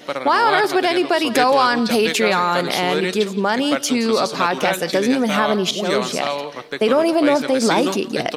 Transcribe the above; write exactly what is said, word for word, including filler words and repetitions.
Why on earth would anybody go on Patreon and give money to a podcast that doesn't even have any shows yet? They don't even know if they like it yet.